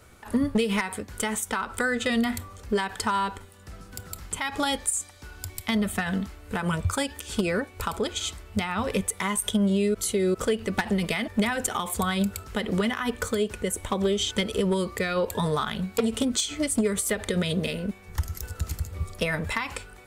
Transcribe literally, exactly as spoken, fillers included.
They have desktop version, laptop, tablets, and the phone. But I'm gonna click here, publish. Now it's asking you to click the button again. Now it's offline, but when I click this publish, then it will go online. You can choose your subdomain name. Aaron Peck,